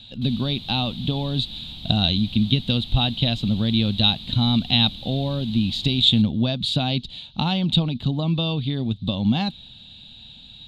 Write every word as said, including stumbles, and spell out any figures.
The Great Outdoors. Uh, you can get those podcasts on the radio dot com app or the station website. I am Tony Colombo here with Bo Math.